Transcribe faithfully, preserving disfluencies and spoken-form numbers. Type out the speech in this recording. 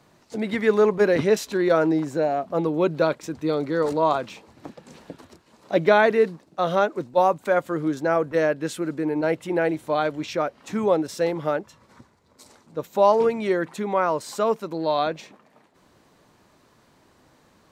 Let me give you a little bit of history on these uh, on the wood ducks at the Ongaro Lodge. I guided a hunt with Bob Pfeffer, who's now dead. This would have been in nineteen ninety-five. We shot two on the same hunt. The following year, two miles south of the lodge,